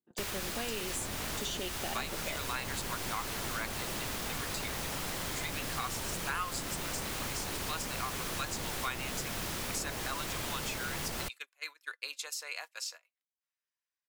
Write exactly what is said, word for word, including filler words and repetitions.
different ways to shape that. Light clear liners are doctor directed and delivered to you. Treatment costs thousands less than braces. Plus, they offer flexible financing, accept eligible insurance, and you can pay with your H S A F S A.